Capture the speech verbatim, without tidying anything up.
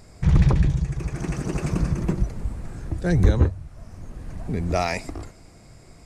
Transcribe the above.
Dang gummit. I'm gonna die.